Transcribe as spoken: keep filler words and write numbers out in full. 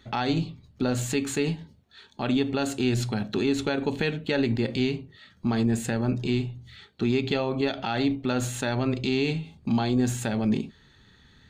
आई plus six ए और ये plus ए square, तो ए स्क्वायर को फिर क्या लिख दिया ए माइनस सेवन ए, तो ये क्या हो गया आई प्लस सेवन ए माइनस सेवन ए।